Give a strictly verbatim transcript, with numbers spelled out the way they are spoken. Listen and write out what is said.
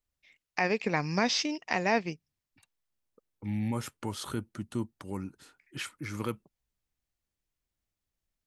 avec la machine à laver. Moi, je penserais plutôt pour... l- Je, je verrais